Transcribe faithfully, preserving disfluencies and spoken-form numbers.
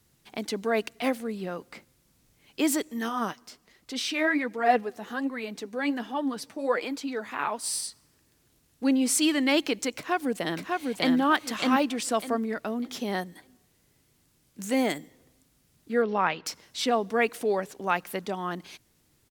and to break every yoke? Is it not to share your bread with the hungry and to bring the homeless poor into your house? When you see the naked, to cover them, cover them and not to and, hide yourself and, from your own kin. Then your light shall break forth like the dawn,